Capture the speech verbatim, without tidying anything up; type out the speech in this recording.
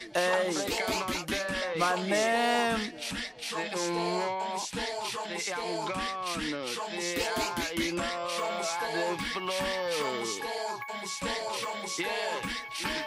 Hey, my name c'est Umo, c'est I'm gone, c'est you know, I the flow. Yeah.